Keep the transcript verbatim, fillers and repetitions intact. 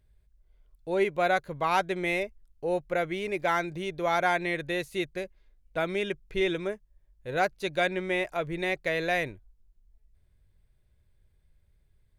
ओहि बरख बादमे, ओ प्रवीण गांधी द्वारा निर्देशित तमिल फिल्म रच्चगनमे अभिनय कयलनि।